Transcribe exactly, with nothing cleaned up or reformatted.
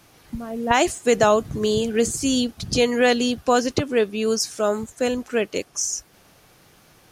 "My Life Without Me" received generally positive reviews from film critics.